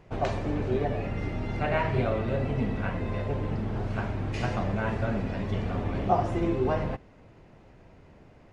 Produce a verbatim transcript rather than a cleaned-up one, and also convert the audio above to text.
ออกที่นี้ยังไงถ้าด้านเดียวเริ่มที่หนึ่งพันเนี่ยถ้าสองด้านก็หนึ่งพันเจ็ดร้อยต่อซีหรือว่า